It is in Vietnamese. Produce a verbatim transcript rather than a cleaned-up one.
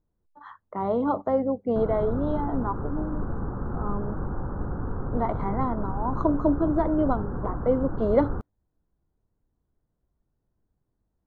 Cái Hậu Tây Du Ký đấy nó cũng, ờm, đại khái là nó không không hấp dẫn như bằng bản Tây Du Ký đâu.